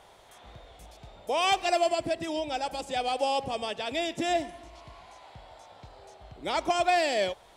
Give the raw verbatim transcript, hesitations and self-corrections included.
bonke laba baphethe ihunga lapha siyababopha manje angithi ngakho ke